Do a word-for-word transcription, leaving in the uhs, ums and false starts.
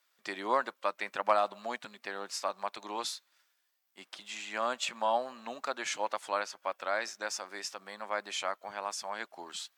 interior, deputado tem trabalhado muito no interior do estado do Mato Grosso e que de antemão nunca deixou a Alta Floresta para trás e dessa vez também não vai deixar com relação ao recurso.